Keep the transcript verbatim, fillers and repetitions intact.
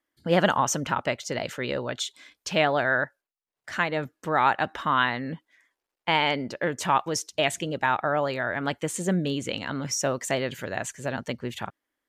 we have an awesome topic today for you, which Taylor kind of brought upon and or taught was asking about earlier. I'm like, this is amazing. I'm so excited for this because I don't think we've talked